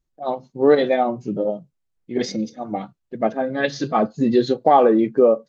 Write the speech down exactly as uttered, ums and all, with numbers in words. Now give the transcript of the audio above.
像福瑞那样子的一个形象吧，对吧？他应该是把自己就是画了一个